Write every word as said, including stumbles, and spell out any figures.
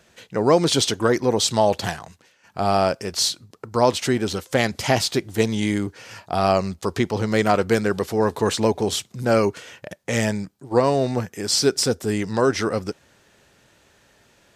You know, Rome is just a great little small town. Uh, it's Broad Street is a fantastic venue um, for people who may not have been there before. Of course, locals know. And Rome is, sits at the merger of the